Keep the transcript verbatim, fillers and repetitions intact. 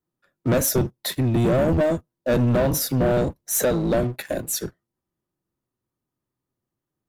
mesothelioma, and non-small cell lung cancer.